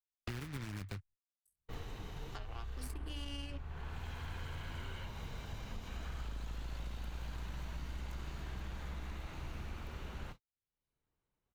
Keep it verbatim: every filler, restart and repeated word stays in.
Menurut gimana tuh? Kalau aku sih